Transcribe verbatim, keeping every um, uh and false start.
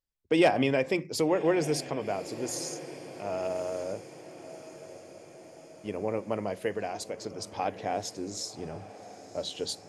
but yeah, I mean, I think, so where, where does this come about? So this, uh, you know, one of, one of my favorite aspects of this podcast is, you know, us just